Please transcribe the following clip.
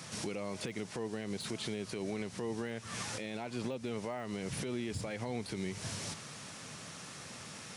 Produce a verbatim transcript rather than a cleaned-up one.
with um, taking a program and switching it to a winning program. And I just love the environment. Philly is like home to me.